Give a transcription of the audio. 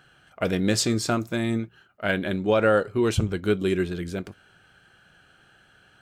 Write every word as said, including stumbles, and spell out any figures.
Are they missing something? And and what are who are some of the good leaders that exemplify?